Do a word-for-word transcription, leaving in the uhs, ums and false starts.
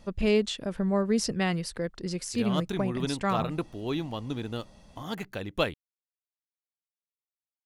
A page of her more recent manuscript is exceedingly quaint and strong.